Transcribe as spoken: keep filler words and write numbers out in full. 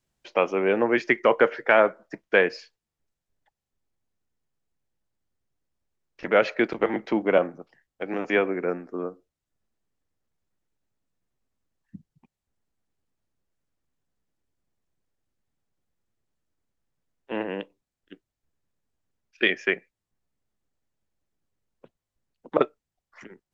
Estás a ver? Eu não vejo TikTok a ficar tipo dez. Tipo, eu acho que o YouTube é muito grande. É demasiado grande. Uhum. Sim, sim. Mas,